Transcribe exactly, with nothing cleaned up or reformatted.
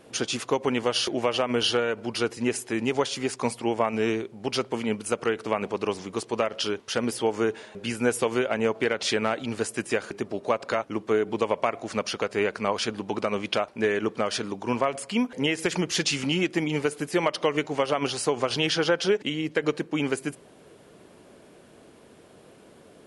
Przeciwko, ponieważ uważamy, że budżet jest niewłaściwie skonstruowany. Budżet powinien być zaprojektowany pod rozwój gospodarczy, przemysłowy, biznesowy, a nie opierać się na inwestycjach typu kładka lub budowa parków, na przykład jak na osiedlu Bogdanowicza lub na osiedlu grunwaldzkim. Nie jesteśmy przeciwni tym inwestycjom, aczkolwiek uważamy, że są ważniejsze rzeczy i tego typu inwestycje